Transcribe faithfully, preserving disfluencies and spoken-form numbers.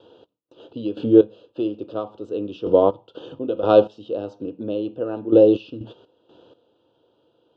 Hierfür fehlte Kraft das englische Wort und er behalf sich erst mit May Perambulation.